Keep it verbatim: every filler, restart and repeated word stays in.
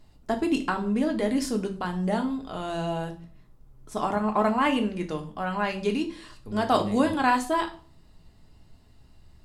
tapi diambil dari sudut pandang uh, seorang orang lain gitu, orang lain. Jadi nggak tahu, gue ngerasa